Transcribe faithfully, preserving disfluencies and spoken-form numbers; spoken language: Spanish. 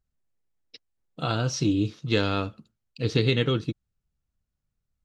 Ah, sí, ya ese género